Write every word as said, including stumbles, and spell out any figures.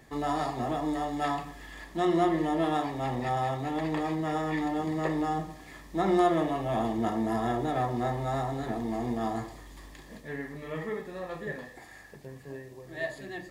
El vulnerable que te da la piel.